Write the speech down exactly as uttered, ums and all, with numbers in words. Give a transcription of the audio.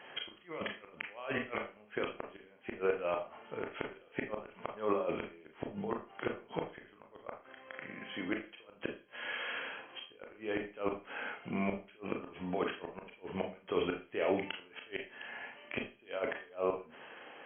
discutiva literatura hay una renuncia a la presidencia de la eh, Federación Española de Fútbol, que a lo mejor si es una cosa que si hubiera hecho antes se habría evitado muchos de los bochornosos momentos de este auto de fe que se ha creado en